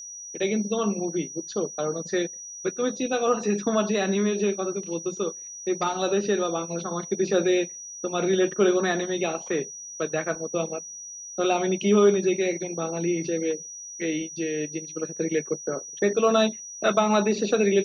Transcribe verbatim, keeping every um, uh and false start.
এটা কিন্তু তোমার মুভি, বুঝছো? কারণ হচ্ছে তুমি চিন্তা করো যে তোমার যে অ্যানিমের যে কথা তুমি বলতেছো, এই বাংলাদেশের বা বাংলা সংস্কৃতির সাথে তোমার রিলেট করে কোনো অ্যানিমে কি আছে বা দেখার মতো আমার? তাহলে আমি নি- কিভাবে নিজেকে একজন বাঙালি হিসেবে এই যে জিনিসগুলোর সাথে রিলেট করতে পারবো? সেই তুলনায় আহ, বাংলাদেশের সাথে রিলেট